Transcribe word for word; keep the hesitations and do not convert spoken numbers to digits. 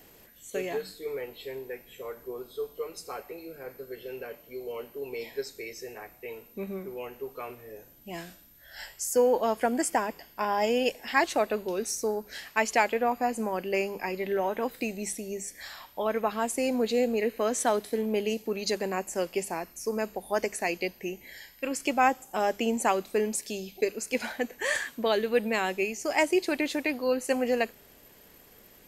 So, so yeah. Just you mentioned like short goals. So from starting you had the vision that you want to make the space in acting. Mm-hmm. You want to come here. Yeah. So uh, from the start I had shorter goals. So I started off as modeling. I did a lot of T V Cs. और वहाँ से मुझे मेरी first south film मिली Puri Jagannath sir के साथ. सो मैं बहुत excited थी. फिर उसके बाद तीन साउथ फिल्म्स की. फिर उसके बाद बॉलीवुड में आ गई. सो ऐसे ही छोटे छोटे गोल से मुझे लग